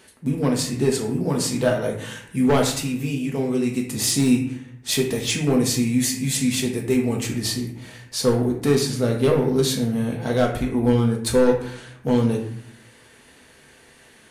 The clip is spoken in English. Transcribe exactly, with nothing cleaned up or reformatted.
we want to see this or we want to see that. Like, you watch T V, you don't really get to see shit that you want to see. You, you see shit that they want you to see. So with this, it's like, yo, listen, man, I got people willing to talk, willing to